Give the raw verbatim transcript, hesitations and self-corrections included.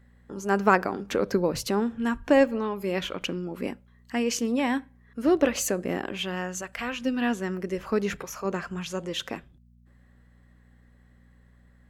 z nadwagą czy otyłością, na pewno wiesz, o czym mówię. A jeśli nie, wyobraź sobie, że za każdym razem, gdy wchodzisz po schodach, masz zadyszkę.